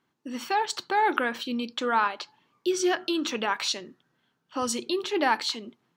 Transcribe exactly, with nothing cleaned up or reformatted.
The first paragraph you need to write is your introduction. For the introduction,